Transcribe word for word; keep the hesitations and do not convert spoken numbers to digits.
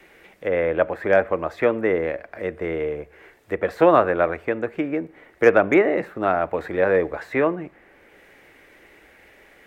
eh, la posibilidad de formación de, de, de personas de la región de O'Higgins, pero también es una posibilidad de educación